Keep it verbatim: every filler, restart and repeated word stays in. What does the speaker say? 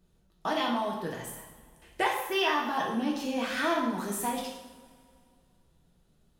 آدم‌ها دو دسته. دسته اول اونایی که هر موقع سرش